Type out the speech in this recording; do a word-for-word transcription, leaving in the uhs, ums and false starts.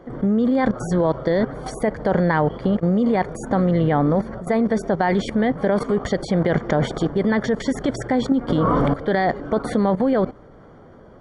Miliard złotych w sektor nauki, miliard sto milionów zainwestowaliśmy w rozwój przedsiębiorczości. Jednakże wszystkie wskaźniki, które podsumowują